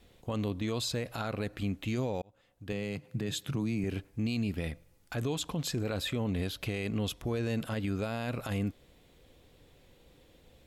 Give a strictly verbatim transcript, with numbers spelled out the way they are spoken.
cuando Dios se arrepintió de destruir Nínive. Hay dos consideraciones que nos pueden ayudar a entender